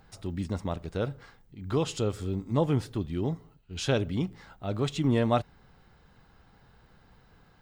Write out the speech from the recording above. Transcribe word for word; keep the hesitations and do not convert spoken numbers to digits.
Tu Biznes Marketer. Goszczę w nowym studiu Sherby, a gości mnie Marcin